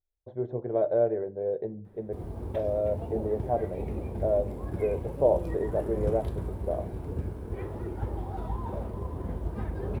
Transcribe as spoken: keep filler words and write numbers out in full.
as we were talking about earlier in the in in the uh, in the academy, um, the the fox that is like really erratic and stuff.